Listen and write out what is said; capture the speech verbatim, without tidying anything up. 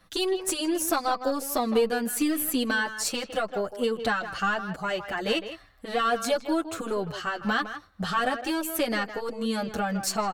किम चीनसँगको संवेदनशील सीमा क्षेत्रको एउटा भाग भएकाले राज्यको ठुलो भागमा भारतीय सेनाको नियन्त्रण छ।